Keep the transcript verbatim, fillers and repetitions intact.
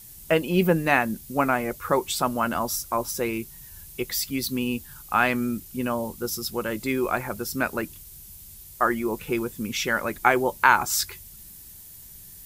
And even then, when I approach someone else, I'll say, excuse me, I'm, you know, this is what I do. I have this met, like, are you okay with me sharing? Like, I will ask.